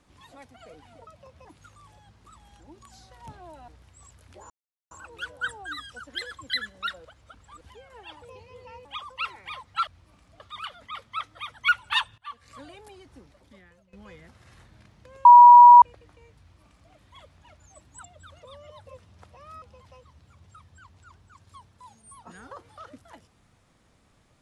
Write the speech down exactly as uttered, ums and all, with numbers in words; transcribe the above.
Zwarte teentje. Goed zo. Ja. Dat rinkje vinden we leuk. Ja, kom maar. Glimmen je toe. Ja, mooi hè. Nou?